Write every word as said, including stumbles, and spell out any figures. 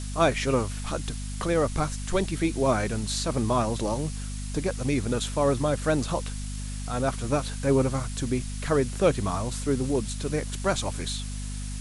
I should have had to clear a path twenty feet wide and seven miles long to get them even as far as my friend's hut, and after that they would have had to be carried thirty miles through the woods to the express office.